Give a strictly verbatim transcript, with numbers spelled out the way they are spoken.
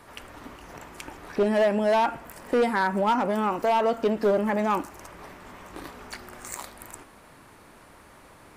กินอะไรมือละสี่หาหัวค่ะพี่น้องแต่ว่ารสกินเกินค่ะพี่น้อง